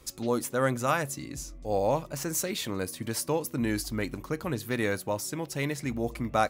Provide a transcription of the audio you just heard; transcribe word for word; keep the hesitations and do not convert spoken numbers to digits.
exploits their anxieties, or a sensationalist who distorts the news to make them click on his videos while simultaneously walking back